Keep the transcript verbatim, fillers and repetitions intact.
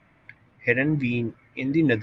Heerenveen in the Netherlands.